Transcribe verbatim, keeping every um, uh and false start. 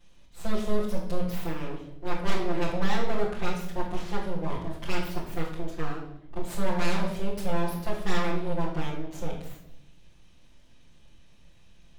Social to deep sound, like when you have now been oppressed with the heavy web of constant self-control, and so allow a few tears to fall in either bottom cheeks.